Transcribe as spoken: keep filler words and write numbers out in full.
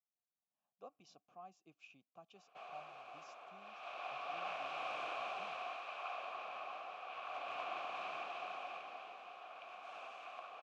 Don't be surprised if she touches upon these themes and